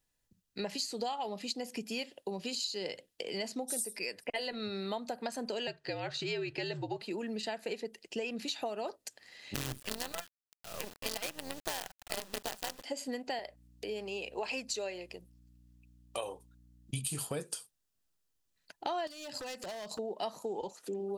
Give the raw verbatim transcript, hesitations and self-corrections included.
مفيش صداع ومفيش ناس كتير ومفيش آه، ناس ممكن تك- تكلم مامتك مثلا تقول لك ما اعرفش ايه، ويكلم باباك يقول مش عارفه ايه، فتلاقي مفيش حوارات. انما العيب ان انت بتاع ساعات بتحس ان انت يعني وحيد شويه كده. اه، ليكي اخوات؟ اه ليا اخوات، اه اخو اخ واخت